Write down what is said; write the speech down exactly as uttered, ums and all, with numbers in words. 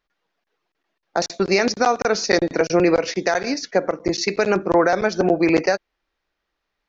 Estudiants d'altres centres universitaris que participen en programes de mobilitat.